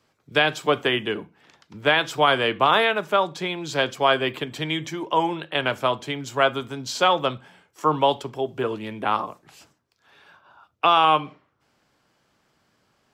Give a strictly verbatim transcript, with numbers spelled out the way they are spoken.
That's what they do. That's why they buy N F L teams. That's why they continue to own N F L teams rather than sell them for multiple billion dollars. Um,